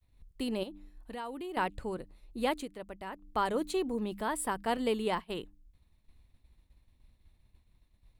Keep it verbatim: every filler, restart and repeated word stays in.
तिने 'राउडी राठोर' या चित्रपटात पारोची भूमिका साकारलेली आहे.